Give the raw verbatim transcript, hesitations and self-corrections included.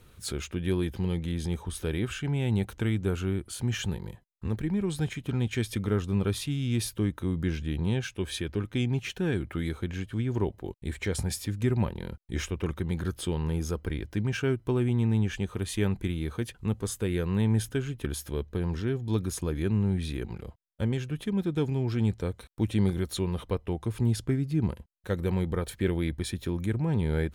что делает многие из них устаревшими, а некоторые даже смешными. Например, у значительной части граждан России есть стойкое убеждение, что все только и мечтают уехать жить в Европу, и в частности в Германию, и что только миграционные запреты мешают половине нынешних россиян переехать на постоянное место жительства, ПМЖ, в благословенную землю. А между тем это давно уже не так. Пути миграционных потоков неисповедимы. Когда мой брат впервые посетил Германию, а это